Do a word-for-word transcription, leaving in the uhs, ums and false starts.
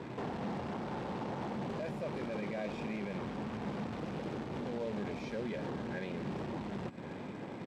That's something that a guy should even pull over to show you. I mean,